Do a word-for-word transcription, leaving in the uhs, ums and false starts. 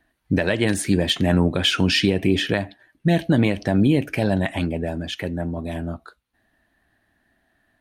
De legyen szíves, ne nógasson sietésre, mert nem értem, miért kellene engedelmeskednem magának.